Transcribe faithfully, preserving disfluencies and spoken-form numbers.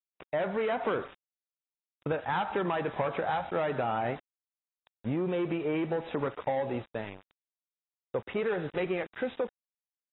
every effort, so that after my departure, after I die, you may be able to recall these things. So Peter is making it crystal clear